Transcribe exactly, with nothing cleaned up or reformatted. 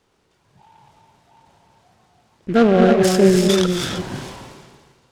Давай, Союз.